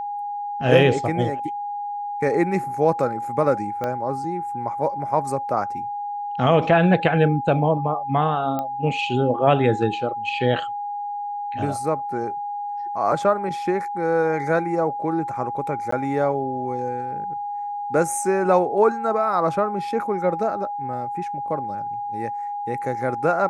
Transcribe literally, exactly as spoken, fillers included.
ايه فاهم؟ صحيح. كأني كأني في وطني، في بلدي، فاهم قصدي، في المحف- المحافظة بتاعتي. اه كأنك يعني انت ما ما ما مش غالية زي شرم الشيخ. ك... بالظبط. آه، شرم الشيخ آه، غالية وكل تحركاتها غالية و بس لو قلنا بقى على شرم الشيخ والغردقة، لا ما فيش مقارنة يعني. هي هي كغردقة